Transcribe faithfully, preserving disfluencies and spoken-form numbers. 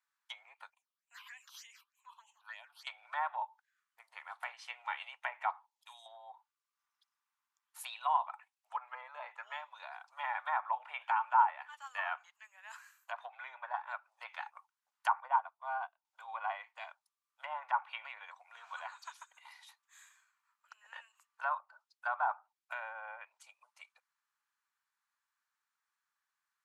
ขิงตึกแล้วขิงแม่บอกเด็กๆนะไปเชียงใหม่นี่ไปกับดูสี่รอบอ่ะวนไปเรื่อยจนแม่เบื่อแม่แม่ร้องเพลงตามได้อ่ะแต่แต่ผมลืมไปแล้วแบบเด็กอ่ะจำไม่ได้หรอกว่าดูอะไรแต่แม่จำเพลงได้อยู่เลยแต่ผมลืมหมดแล้วแล้วแล้วแบบเออจริงจริง